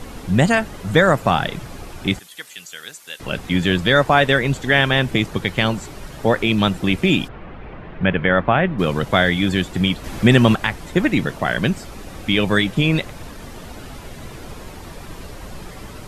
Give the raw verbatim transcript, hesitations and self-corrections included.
Meta Verified, a subscription service that lets users verify their Instagram and Facebook accounts for a monthly fee. Meta Verified will require users to meet minimum activity requirements, be over eighteen,